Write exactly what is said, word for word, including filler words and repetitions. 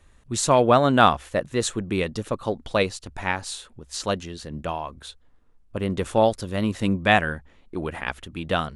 We saw well enough that this would be a difficult place to pass with sledges and dogs, but in default of anything better, it would have to be done.